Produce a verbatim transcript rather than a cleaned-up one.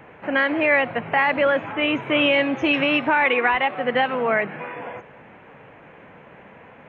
And I'm here at the fabulous C C M T V party right after the Dove Awards.